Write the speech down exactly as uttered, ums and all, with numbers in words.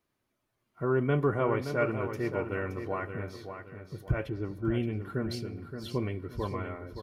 I remember how I, I sat in the table there in the blackness, with patches of green and crimson swimming before my eyes.